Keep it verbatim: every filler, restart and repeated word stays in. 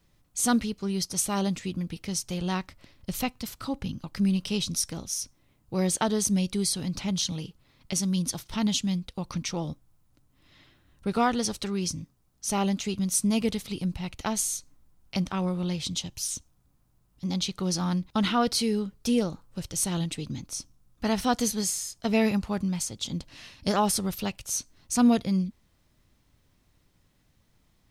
Some people use the silent treatment because they lack effective coping or communication skills, whereas others may do so intentionally as a means of punishment or control. Regardless of the reason, silent treatments negatively impact us and our relationships. And then she goes on on how to deal with the silent treatments. But I thought this was a very important message, and it also reflects somewhat in